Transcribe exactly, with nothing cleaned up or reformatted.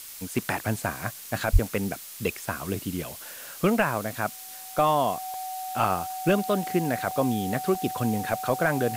สิบแปดพรรษานะครับยังเป็นแบบเด็กสาวเลยทีเดียวเรื่องราวนะครับก็เริ่มต้นขึ้นนะครับก็มีนักธุรกิจคนหนึ่งครับเขากำลังเดิน